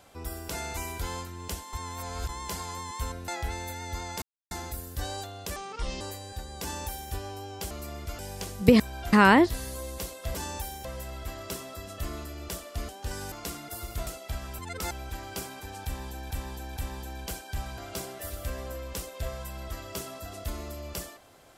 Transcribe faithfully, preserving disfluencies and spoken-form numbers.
Bihar,